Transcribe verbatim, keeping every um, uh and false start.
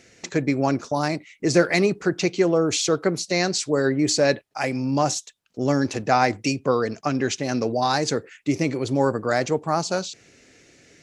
could be one client. Is there any particular circumstance where you said, I must learn to dive deeper and understand the whys, or do you think it was more of a gradual process?